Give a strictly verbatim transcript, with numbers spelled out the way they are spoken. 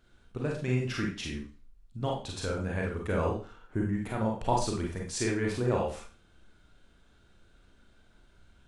But let me entreat you not to turn the head of a girl whom you cannot possibly think seriously of.